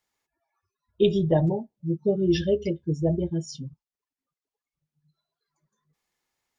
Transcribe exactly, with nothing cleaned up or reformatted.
Évidemment, vous corrigerez quelques aberrations.